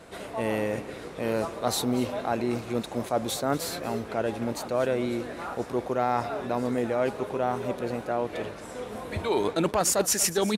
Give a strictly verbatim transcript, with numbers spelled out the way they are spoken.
É, é, assumir ali junto com o Fábio Santos, é um cara de muita história, e vou procurar dar o meu melhor e procurar representar a altura. Pinto, ano passado você se deu muito